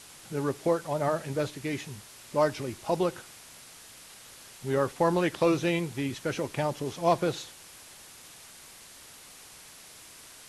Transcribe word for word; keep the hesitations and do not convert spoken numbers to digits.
the report on our investigation largely public. We are formally closing the special counsel's office.